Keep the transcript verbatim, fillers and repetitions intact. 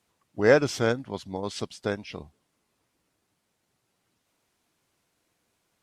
Where the sand was more substantial.